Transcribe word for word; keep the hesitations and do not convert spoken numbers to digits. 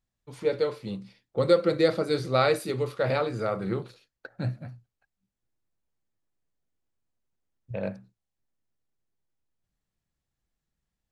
Eu fui até o fim. Quando eu aprender a fazer o slice, eu vou ficar realizado, viu? É.